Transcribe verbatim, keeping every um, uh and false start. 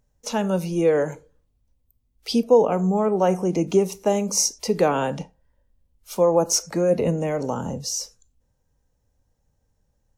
time of year, people are more likely to give thanks to God for what's good in their lives.